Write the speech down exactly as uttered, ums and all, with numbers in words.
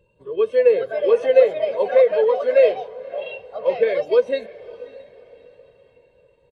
What's your name? What's your name? Okay, but what's your name? Okay, what's his...